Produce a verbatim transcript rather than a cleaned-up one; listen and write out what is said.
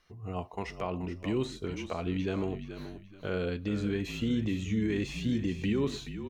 Alors quand je parle de BIOS, euh, je parle évidemment euh, des E F I, des U E F I, des BIOS,